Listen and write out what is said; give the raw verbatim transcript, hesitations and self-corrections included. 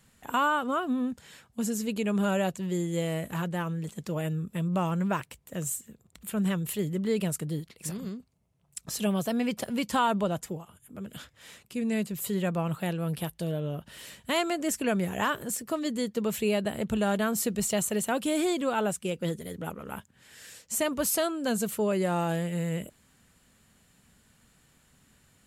Ja, mm. Och så fick ju de höra att vi hade anlitat då en, en barnvakt en, från Hemfri. Det blir ju ganska dyrt liksom. Mm. Så de var så här, men vi tar, vi tar båda två. Jag bara, men, gud, ni har ju typ fyra barn själva och en katt. Och, och. Nej, men det skulle de göra. Så kom vi dit och på fredag, på lördagen, superstressade. Okej, okay, hej då, alla skrek och hit och dit, bla bla bla. Sen på söndagen så får jag... Eh,